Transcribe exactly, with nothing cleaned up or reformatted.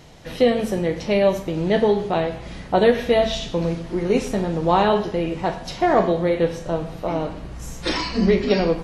fins and their tails being nibbled by other fish. When we release them in the wild, they have terrible rate of, of uh, re, you know,